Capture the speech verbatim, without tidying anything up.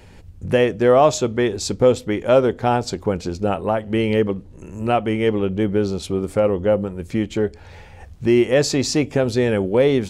They, there are also be, supposed to be other consequences, not like being able, not being able to do business with the federal government in the future. The S E C comes in and waives